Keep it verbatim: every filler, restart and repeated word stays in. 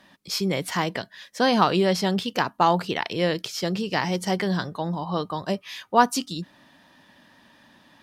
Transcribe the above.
新的菜粿，所以吼伊就先去甲包起来，伊就先去甲迄菜粿行讲好好讲，诶、欸，我即期